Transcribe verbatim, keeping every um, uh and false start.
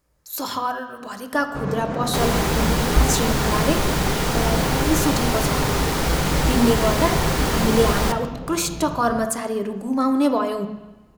सहरभरिका खुद्रा पसलहरूको निर्माण श्रृङ्खलाले रिस उठेको छ। तिनले गर्दा हामीले हाम्रा उत्कृष्ट कर्मचारीहरू गुमाउने भयौँ।